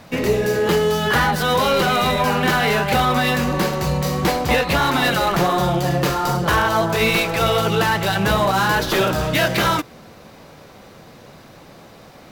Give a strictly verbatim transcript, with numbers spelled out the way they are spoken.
I'm so alone, now you're coming, you're coming on home. I'll be good like I know I should. You're coming.